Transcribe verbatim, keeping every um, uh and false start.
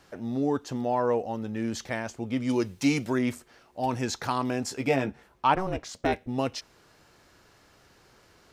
More tomorrow on the newscast. We'll give you a debrief on his comments. Again, I don't expect much